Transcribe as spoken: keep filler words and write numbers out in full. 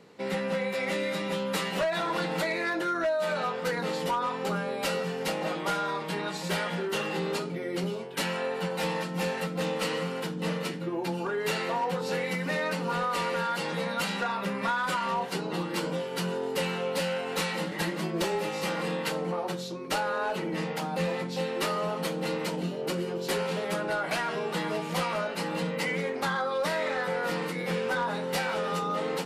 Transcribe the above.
Well, we ended up in the swampland, a mile just south of the gate. Eagle Red Horse in and run, I guess, about a mile away. You want something from somebody, why don't you run away and sit down or have a little fun? In my land, in my God.